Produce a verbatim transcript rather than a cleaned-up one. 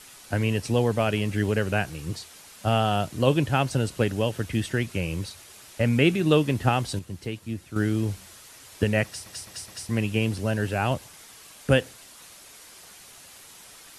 I mean, it's lower body injury, whatever that means. Uh, Logan Thompson has played well for two straight games. And maybe Logan Thompson can take you through the next many games Leonard's out. But